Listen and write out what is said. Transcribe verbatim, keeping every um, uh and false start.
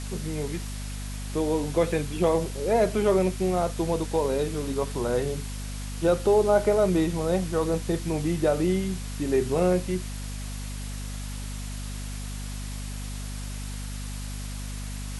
Sim, eu vi. Tô gostando de jogar. É, tô jogando com a turma do colégio, League of Legends. Já tô naquela mesma, né? Jogando sempre no mid ali, de LeBlanc.